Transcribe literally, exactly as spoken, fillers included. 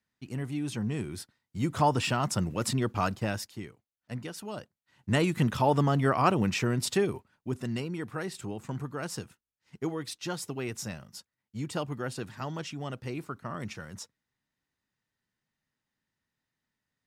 Interviews or news, you call the shots on what's in your podcast queue. And guess what? Now you can call them on your auto insurance too with the Name Your Price tool from Progressive. It works just the way it sounds. You tell Progressive how much you want to pay for car insurance.